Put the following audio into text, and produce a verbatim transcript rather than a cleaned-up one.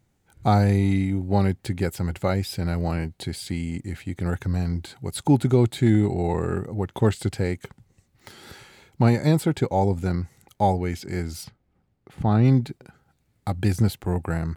I wanted to get some advice, and I wanted to see if you can recommend what school to go to or what course to take. My answer to all of them always is find a business program